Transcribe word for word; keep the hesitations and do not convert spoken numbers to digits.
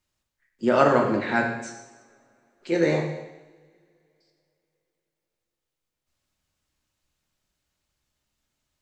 يقرب من حد كده يعني.